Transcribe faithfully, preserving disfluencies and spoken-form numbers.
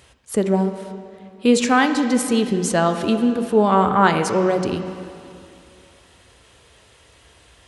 said Ralph. "He is trying to deceive himself even before our eyes already."